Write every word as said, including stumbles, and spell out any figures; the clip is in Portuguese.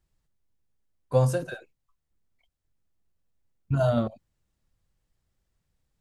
Com certeza. Não.